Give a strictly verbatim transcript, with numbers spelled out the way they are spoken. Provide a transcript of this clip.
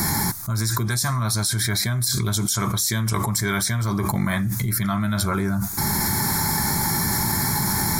Es discuteixen les associacions, les observacions o consideracions del document i finalment es valida.